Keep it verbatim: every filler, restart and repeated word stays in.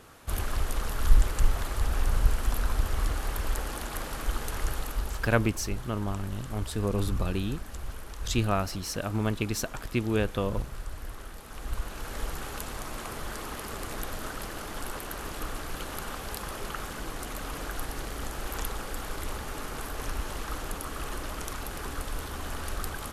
V krabici normálně, on si ho rozbalí, přihlásí se a v momentě, kdy se aktivuje to